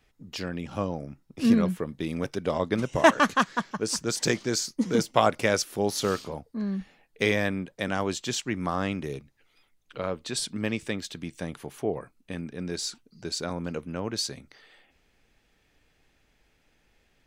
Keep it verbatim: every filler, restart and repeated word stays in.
journey home, you mm. know, from being with the dog in the park. let's let's take this this podcast full circle. Mm. And and I was just reminded of just many things to be thankful for in, in this this element of noticing.